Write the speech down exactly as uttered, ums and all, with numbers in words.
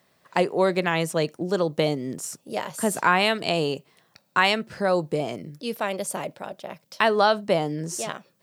I organize like little bins. Yes. Because I am a, I am pro bin. You find a side project. I love bins. Yeah.